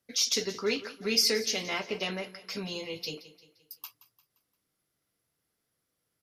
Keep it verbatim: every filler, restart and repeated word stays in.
to the Greek research and academic community.